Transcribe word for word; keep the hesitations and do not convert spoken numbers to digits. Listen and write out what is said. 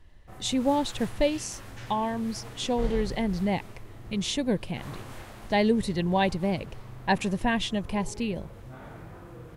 She washed her face, arms, shoulders, and neck in sugar candy, diluted in white of egg, after the fashion of Castile.